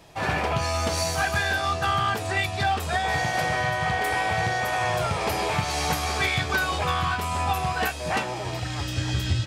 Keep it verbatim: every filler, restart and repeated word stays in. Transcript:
I will not take your veil. We will not hold that pen.